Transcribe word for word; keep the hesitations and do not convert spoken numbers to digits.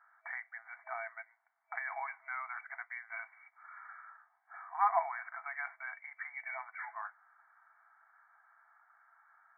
take me this time, and I always know there's going to be this, well, not always, because I guess the E P you did on the Dual Guard.